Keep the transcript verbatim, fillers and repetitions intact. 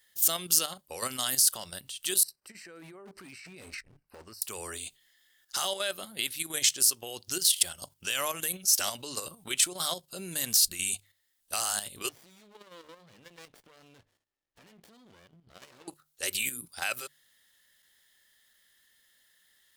thumbs up or a nice comment, just to show your appreciation for the story. However, if you wish to support this channel, there are links down below which will help immensely. I will see you all in the next one, and until then, I hope that you have a